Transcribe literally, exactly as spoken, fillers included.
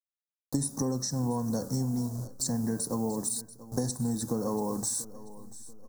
This production won the Evening Standards Awards Best Musical Awards.